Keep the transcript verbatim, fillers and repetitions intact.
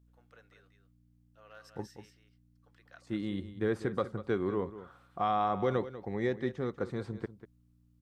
comprendido. La verdad es que sí, sí, complicado. Sí, debe ser bastante duro. Ah, bueno, como ya te he dicho en ocasiones anteriores,